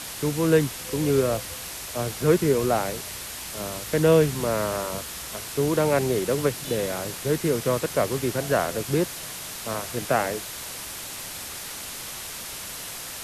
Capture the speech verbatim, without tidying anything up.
chú Vũ Linh cũng như à, giới thiệu lại à, cái nơi mà à, chú đang ăn nghỉ đó quý vị, để à, giới thiệu cho tất cả quý vị khán giả được biết à, hiện tại